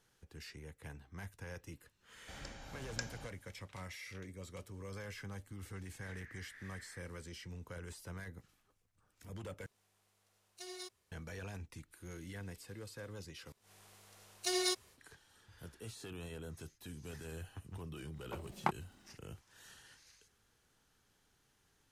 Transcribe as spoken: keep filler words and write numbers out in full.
lehetőségeken megtehetik. Megy ez, mint a karikacsapás igazgatóra. Az első nagy külföldi fellépést nagy szervezési munka előzte meg. A Budapest nem bejelentik, ilyen egyszerű a szervezés? Hát egyszerűen jelentettük be, de gondoljunk bele, hogy